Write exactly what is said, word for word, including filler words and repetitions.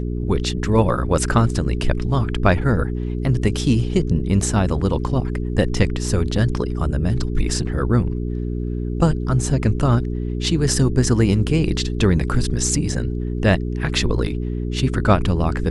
which drawer was constantly kept locked by her, and the key hidden inside the little clock that ticked so gently on the mantelpiece in her room. But on second thought, she was so busily engaged during the Christmas season that, actually, she forgot to lock the